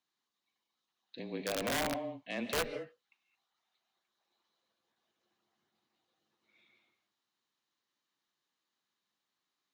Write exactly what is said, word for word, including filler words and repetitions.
I think we got them all. Enter.